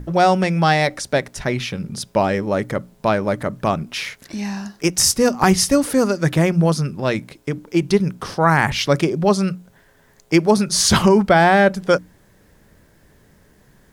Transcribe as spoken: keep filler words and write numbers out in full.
overwhelming my expectations by like a by like a bunch. Yeah. It's still I still feel that the game wasn't like it it didn't crash. Like it wasn't it wasn't so bad that